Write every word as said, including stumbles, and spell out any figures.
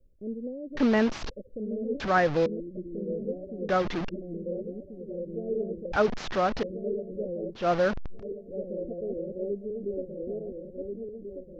and now commenced a tremendous rivalry between the go-to commanders, outstrut each other.